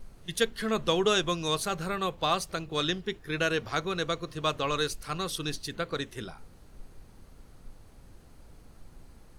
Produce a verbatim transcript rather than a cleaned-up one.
विचक्षण दौड़ एवं असाधारण पास तांको ओलंपिक क्रीडा रे भाग नेबाकु थिबा दलरे स्थान सुनिश्चित करिथिला।